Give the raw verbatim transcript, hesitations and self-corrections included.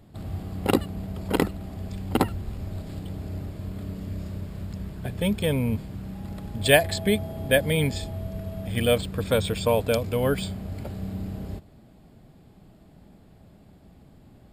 I think in Jack speak, that means he loves Professor Salt outdoors.